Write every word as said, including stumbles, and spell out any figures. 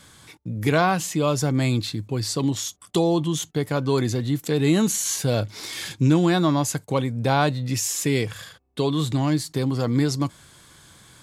graciosamente, pois somos todos pecadores. A diferença não é na nossa qualidade de ser. Todos nós temos a mesma